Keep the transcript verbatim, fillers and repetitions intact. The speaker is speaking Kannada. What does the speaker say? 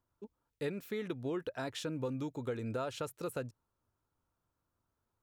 ಎನ್ಫೀಲ್ಡ್ ಬೋಲ್ಟ್ ಆಕ್ಷನ್ ಬಂದೂಕುಗಳಿಂದ ಶಸ್ತ್ರಸಜ್ಜಿತ